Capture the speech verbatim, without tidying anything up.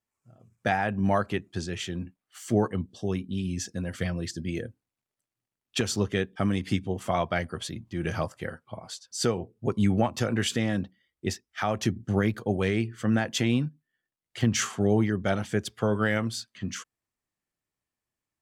uh, bad market position for employees and their families to be in. Just look at how many people file bankruptcy due to healthcare costs. So what you want to understand is how to break away from that chain, control your benefits programs, control